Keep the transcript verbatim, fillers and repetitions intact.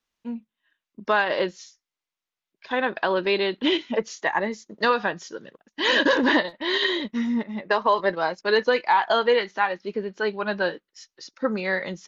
Mm. But it's kind of elevated its status. No offense to the Midwest, but the whole Midwest, but it's like at elevated status because it's like one of the s- s- premier and